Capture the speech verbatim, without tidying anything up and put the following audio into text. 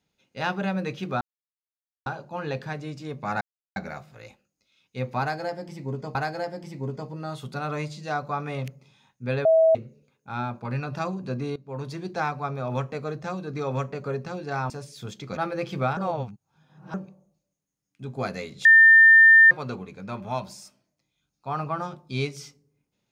यापर आम देखा कौन लिखाई पाराग्राफ रे ए पाराग्राफ किसी गुरुत्व पाराग्राफ किसी गुरुत्वपूर्ण सूचना रही जहाँ को आम बेले पढ़ी न था जदि पढ़ुचे भी ताको आम ओभरटेक करी ओभरटेक करी जहाँ सृष्टि कर आम देखा जो कहुई पद गुड़िक द वर्ब्स कौन कौन इज